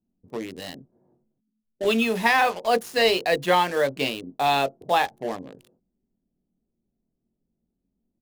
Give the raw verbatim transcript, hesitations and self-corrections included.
for you then. When you have, let's say, a genre of game, uh, platformers.